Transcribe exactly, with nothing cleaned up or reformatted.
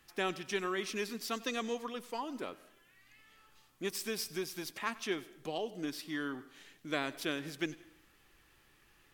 down to generation isn't something I'm overly fond of. It's this, this, this patch of baldness here that uh, has been